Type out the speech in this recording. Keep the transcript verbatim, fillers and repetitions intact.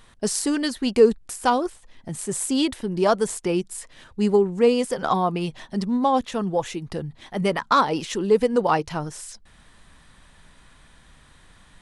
As soon as we go south and secede from the other states, we will raise an army and march on Washington, and then I shall live in the White House."